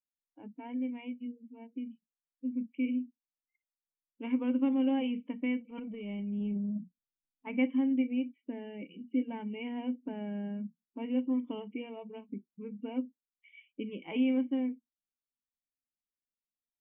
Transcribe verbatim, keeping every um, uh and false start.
اتعلم عادي وتبعتيلي. اوكي. الواحد برضه فاهمة اللي هو هيستفاد برضه يعني حاجات هاند ميد فانتي اللي عاملاها ف بعدين مثلا خلاصيها بقى براحتك بالظبط. يعني اي مثلا